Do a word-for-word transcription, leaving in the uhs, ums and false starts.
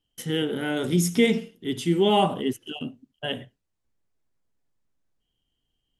C'est euh, risqué, et tu vois, et ça- ouais.